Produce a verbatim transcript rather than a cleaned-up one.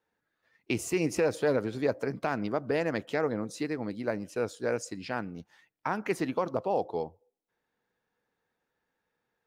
E se iniziate a studiare la filosofia a trenta anni va bene, ma è chiaro che non siete come chi l'ha iniziata a studiare a sedici anni, anche se ricorda poco.